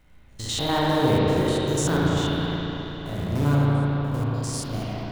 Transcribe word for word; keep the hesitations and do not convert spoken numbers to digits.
Shadow is the sunshine, and love will despair.